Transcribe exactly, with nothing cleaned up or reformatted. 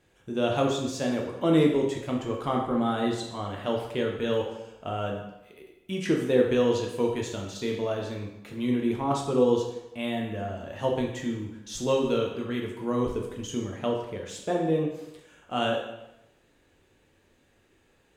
The House and Senate were unable to come to a compromise on a health care bill. Uh, each of their bills had focused on stabilizing community hospitals and uh, helping to slow the, the rate of growth of consumer health care spending. Uh,